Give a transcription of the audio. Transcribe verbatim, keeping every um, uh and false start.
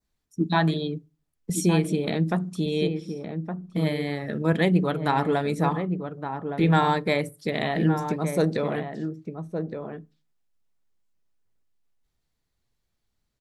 Si fa di... Sì, sì, e infatti Sì, sì, e infatti eh, vorrei riguardarla, eh, mi vorrei sa, riguardarla, mi sa, prima che esce prima l'ultima che stagione. esce l'ultima stagione.